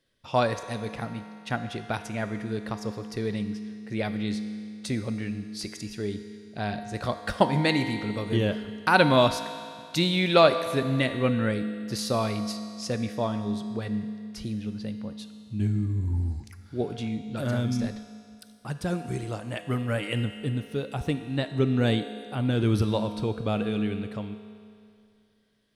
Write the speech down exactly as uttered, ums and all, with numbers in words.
highest ever county championship batting average with a cut-off of two innings, because he averages two hundred sixty-three. Uh, so there can't, can't be many people above him. Yeah. Adam asks, do you like that net run rate decides semi-finals when teams are on the same points? No. What would you like to um, have instead? I don't really like net run rate in the in the. Fir- I think net run rate. I know there was a lot of talk about it earlier in the com.